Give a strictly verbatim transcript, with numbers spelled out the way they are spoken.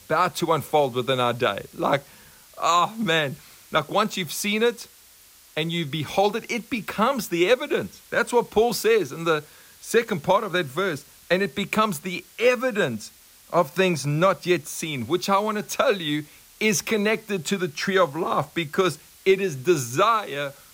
about to unfold within our day. Like, oh man, like once you've seen it and you behold it, it becomes the evidence. That's what Paul says in the second part of that verse. And it becomes the evidence of things not yet seen, which I want to tell you is connected to the tree of life, because it is desire